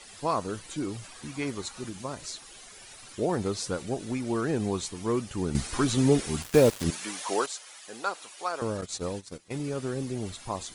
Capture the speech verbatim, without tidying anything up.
Father, too, he gave us good advice. Warned us that what we were in was the road to imprisonment or death in due course, and not to flatter ourselves that any other ending was possible.